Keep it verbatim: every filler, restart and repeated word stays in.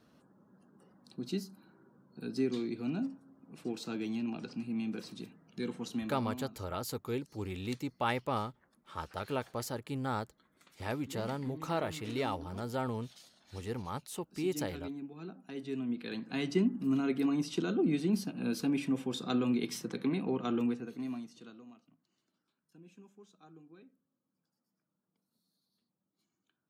which is zero የሆነ ፎርስ አገኘን ማለት ነው። ይሄ ሜምበር ሲጂ zero force member कामाच्या थरा सकयल पुरिल्ली ती पायपां हाताक लागपा सारकी नात ह्या विचारान मुखार आशिल्लीं आव्हानां जाणून म्हजेर मातसो पेच आयला. አይጄን የሚቀረኝ አይጄን ምን አድርጌ ማግኘት እችላለሁ? ዩዚንግ ሰሜሽን ኦፍ ፎርስ አሎንግ ኤክስ ተጠቅሜ ኦር አሎንግ ዋይ ተጠቅሜ ማግኘት እችላለሁ ማለት ነው። ሰሜሽን ኦፍ ፎርስ አሎንግ ዋይ